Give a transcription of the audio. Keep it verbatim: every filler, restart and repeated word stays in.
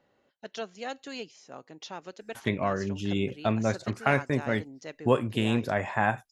Adroddiad dwyieithog yn trafod y berthynas rhwng Cymru a sefydliadau undeb Ewropeaidd. What games I have